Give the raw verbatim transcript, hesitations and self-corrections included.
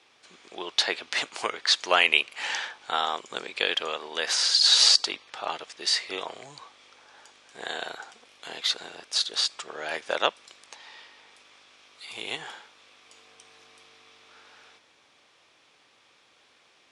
will take a bit more explaining. Um, let me go to a less steep part of this hill. Uh, actually, let's just drag that up here.